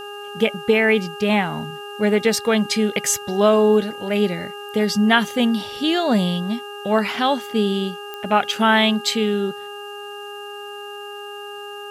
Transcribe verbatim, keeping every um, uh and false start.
get buried down, where they're just going to explode later. There's nothing healing or healthy about trying to